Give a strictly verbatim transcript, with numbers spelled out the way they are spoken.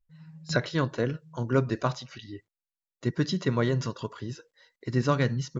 Sa clientèle englobe des particuliers, des petites et moyennes entreprises et des organismes